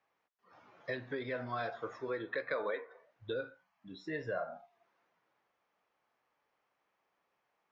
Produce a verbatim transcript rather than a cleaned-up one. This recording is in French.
Elle peut également être fourrée de cacahuètes, d'œufs, de sésame.